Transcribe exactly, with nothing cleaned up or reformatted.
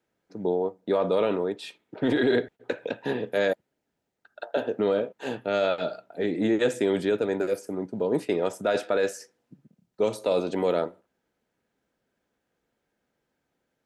Muito boa. E eu adoro à noite. É, não é? Ah, e, e, assim, o dia também deve ser muito bom. Enfim, é uma cidade que parece gostosa de morar.